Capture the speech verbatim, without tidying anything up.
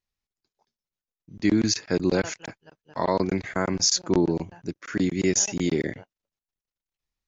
Dews had left Aldenham School the previous year.